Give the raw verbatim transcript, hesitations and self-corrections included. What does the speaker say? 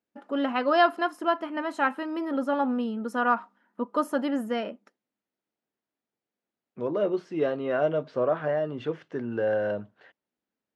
كل حاجة، وهي في نفس الوقت احنا مش عارفين مين اللي ظلم مين بصراحة في القصة دي بالذات. والله بُصّي، يعني أنا بصراحة يعني شُفت ال